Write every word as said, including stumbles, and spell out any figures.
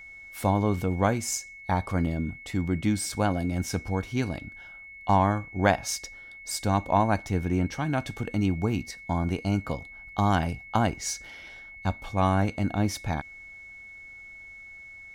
Follow the RICE acronym to reduce swelling and support healing. R, rest. Stop all activity and try not to put any weight on the ankle. I, ice. Apply an ice pack.